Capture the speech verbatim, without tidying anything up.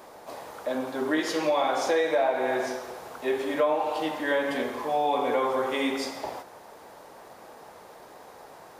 And the reason why I say that is, if you don't keep your engine cool and it overheats,